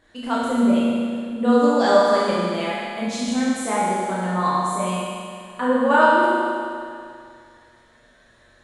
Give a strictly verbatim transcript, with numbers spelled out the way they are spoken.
He comes in vain. No little elf lay hidden there, and she turned sadly from them all, saying, I will go out with